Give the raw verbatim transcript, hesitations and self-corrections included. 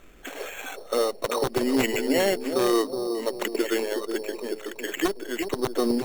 подходы не меняются на протяжении вот этих нескольких лет, и чтобы там